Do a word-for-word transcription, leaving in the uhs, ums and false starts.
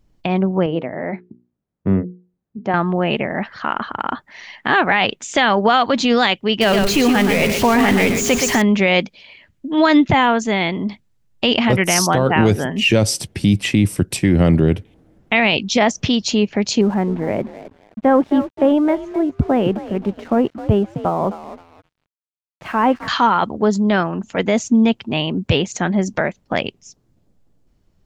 and waiter. Mm. Dumb waiter. Ha ha. All right. So what would you like? We go, go two hundred, four hundred, six hundred, one thousand, eight hundred, and one thousand. Let's start with just Peachy for two hundred. All right. Just Peachy for two hundred. Though he famously played for Detroit baseball, Ty Cobb was known for this nickname based on his birthplace.